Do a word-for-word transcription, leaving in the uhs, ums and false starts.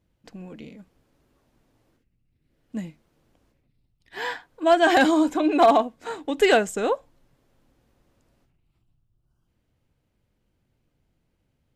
동물이에요. 네. 맞아요. 정답. 어떻게 하셨어요?